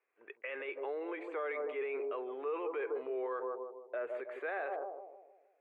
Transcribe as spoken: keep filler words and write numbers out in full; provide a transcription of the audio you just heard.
and they only started getting a little bit more uh, success